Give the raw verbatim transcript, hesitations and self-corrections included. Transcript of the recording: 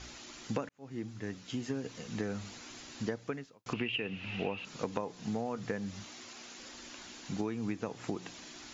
But for him, the Jesus, the Japanese occupation was about more than going without food.